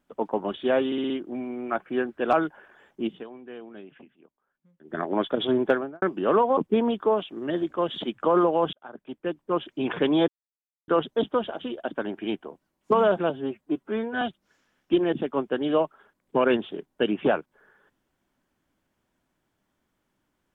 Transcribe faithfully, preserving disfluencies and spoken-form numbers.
o como si hay un accidente laboral y se hunde un edificio. En algunos casos intervendrán biólogos, químicos, médicos, psicólogos, arquitectos, ingenieros. Esto es así hasta el infinito. Todas las disciplinas tienen ese contenido forense, pericial.